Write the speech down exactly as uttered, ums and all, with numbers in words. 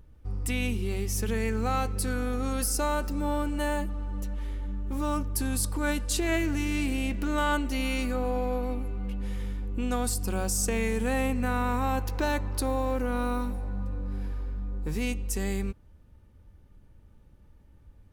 Dies relatus admonet, vultusque celi blandior, nostra serenat pectora, vitae